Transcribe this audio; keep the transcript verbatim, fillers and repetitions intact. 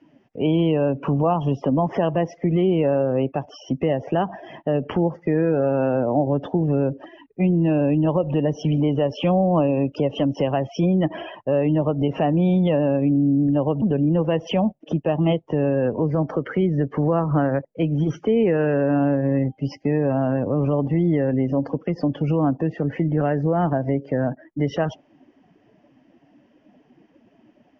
et euh, pouvoir justement faire basculer euh, et participer à cela euh, pour que euh, on retrouve une, une Europe de la civilisation euh, qui affirme ses racines, euh, une Europe des familles, euh, une Europe de l'innovation qui permette euh, aux entreprises de pouvoir euh, exister euh, puisque euh, aujourd'hui euh, les entreprises sont toujours un peu sur le fil du rasoir avec euh, des charges